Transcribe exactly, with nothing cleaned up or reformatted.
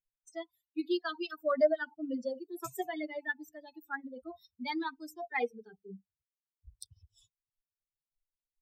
क्योंकि काफी अफोर्डेबल आपको मिल जाएगी। तो सबसे पहले गाइस आप इसका जाके फ्रंट देखो, देन मैं आपको इसका प्राइस बताती हूँ।